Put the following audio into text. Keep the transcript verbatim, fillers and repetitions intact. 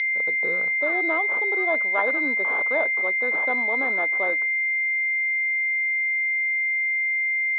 that would do it. They announced somebody, like, writing the script. Like, there's some woman that's, like,